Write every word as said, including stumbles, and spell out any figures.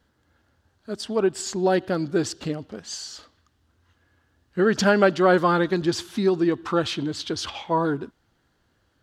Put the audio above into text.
That's what it's like on this campus. Every time I drive on, I can just feel the oppression. It's just hard.